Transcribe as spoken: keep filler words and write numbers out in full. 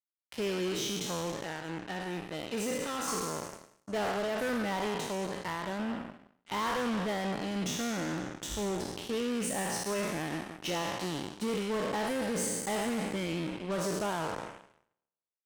Kaylee, she told Adam everything. Is it possible that whatever Maddie told Adam, Adam then in turn told Kaylee's ex-boyfriend, Jack D? Did whatever this everything was about